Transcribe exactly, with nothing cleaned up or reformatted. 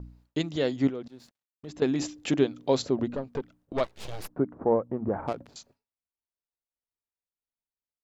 In their eulogies, Mister Lee's children also recounted what she stood for in their hearts.